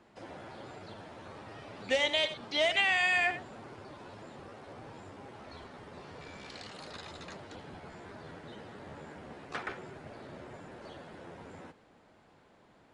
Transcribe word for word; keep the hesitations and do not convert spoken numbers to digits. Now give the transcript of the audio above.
Bennett dinner!